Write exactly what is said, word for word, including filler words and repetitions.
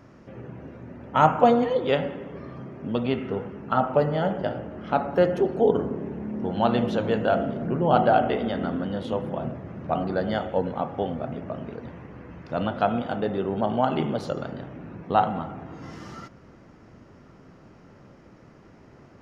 Apanya aja begitu, apanya aja, hatta cukur. Tuh Malim Sabiadami. Dulu ada adiknya namanya Sofwan, panggilannya Om Apung kami panggilnya. Karena kami ada di rumah Mualim masalahnya lama.